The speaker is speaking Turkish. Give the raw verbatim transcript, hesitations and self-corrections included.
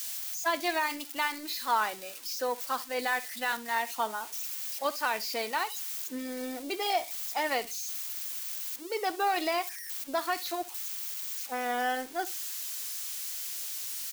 Sadece verniklenmiş hali, işte o kahveler, kremler falan, o tarz şeyler. Hmm, bir de evet, bir de böyle daha çok e, nasıl